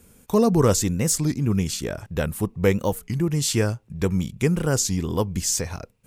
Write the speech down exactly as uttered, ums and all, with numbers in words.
Kolaborasi Nestle Indonesia dan Food Bank of Indonesia demi generasi lebih sehat.